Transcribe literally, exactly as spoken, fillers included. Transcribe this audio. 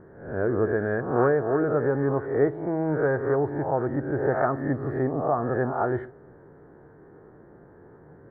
Ja, über deine neue Rolle, da werden wir noch sprechen. Bei Servus T V, da gibt es ja ganz viel zu sehen, unter anderem alle